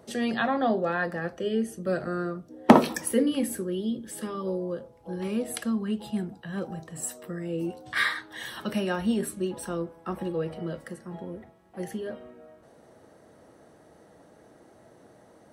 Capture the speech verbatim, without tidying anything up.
String, I don't know why I got this, but um Sydney is asleep, so let's go wake him up with the spray. Okay, y'all, he is asleep, so I'm finna go wake him up because I'm bored. Wait, is he up?